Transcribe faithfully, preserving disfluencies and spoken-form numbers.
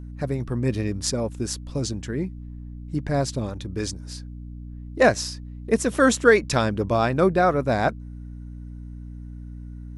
Having permitted himself this pleasantry, he passed on to business. "Yes, it's a first-rate time to buy, no doubt of that.